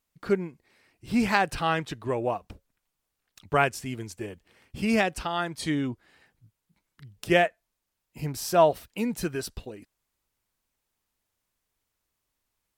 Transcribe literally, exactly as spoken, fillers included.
couldn't, he had time to grow up. Brad Stevens did. He had time to get himself into this place.